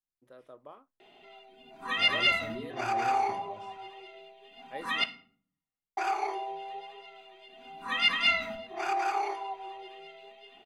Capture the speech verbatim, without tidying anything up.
تلاتة أربعة. يلا سمير عايز